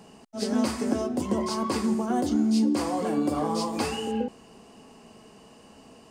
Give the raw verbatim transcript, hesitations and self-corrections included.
Girl, girl, you know I've been watching you all night long.